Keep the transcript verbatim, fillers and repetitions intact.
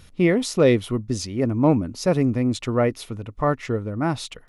Here slaves were busy in a moment setting things to rights for the departure of their master.